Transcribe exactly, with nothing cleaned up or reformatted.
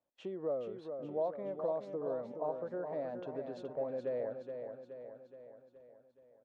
She rose, and walking across the room, offered her hand to the disappointed heir.